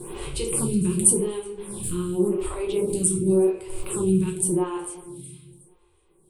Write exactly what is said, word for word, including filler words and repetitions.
just coming back to them. Uh, when a project doesn't work, coming back to that.